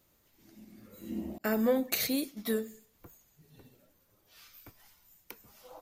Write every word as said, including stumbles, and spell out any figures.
À mon cri de.